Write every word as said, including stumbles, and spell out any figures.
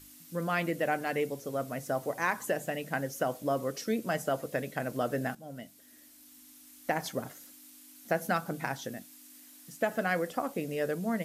reminded that I'm not able to love myself or access any kind of self-love or treat myself with any kind of love in that moment. That's rough. That's not compassionate. Steph and I were talking the other morning.